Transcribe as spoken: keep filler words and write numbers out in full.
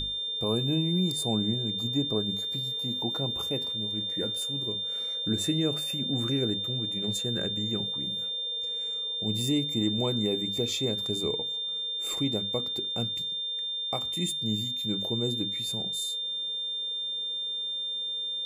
Par une nuit sans lune, guidé par une cupidité qu'aucun prêtre n'aurait pu absoudre, le Seigneur fit ouvrir les tombes d'une ancienne abbaye en ruine. On disait que les moines y avaient caché un trésor, fruit d'un pacte impie. Artus n'y vit qu'une promesse de puissance.